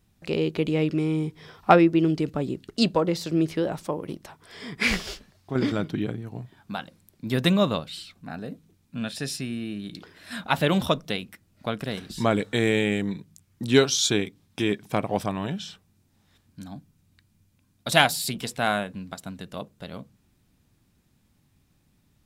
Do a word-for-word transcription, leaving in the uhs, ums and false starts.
que quería irme a vivir un tiempo allí. Y por eso es mi ciudad favorita. ¿Cuál es la tuya, Diego? Vale, yo tengo dos, ¿vale? No sé si... Hacer un hot take, ¿cuál creéis? Vale, eh, yo sé que Zaragoza no es. No. O sea, sí que está bastante top, pero...